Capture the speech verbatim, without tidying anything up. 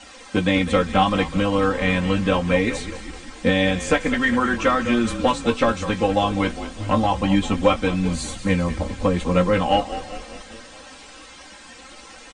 The names are Dominic Miller and Lindell Mays. And second-degree murder charges, plus the charges that go along with unlawful use of weapons, you know, place, whatever, and all.